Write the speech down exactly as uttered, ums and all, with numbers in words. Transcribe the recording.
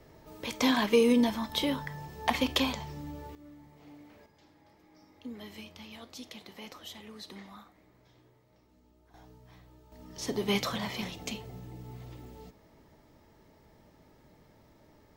Peter avait eu une aventure avec elle. Il m'avait d'ailleurs dit qu'elle devait être jalouse de moi. Ça devait être la vérité.